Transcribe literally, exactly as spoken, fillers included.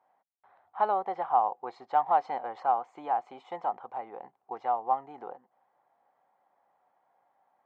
Hello， 大家好，我是彰化县儿少 C R C 宣长特派员，我叫汪立伦。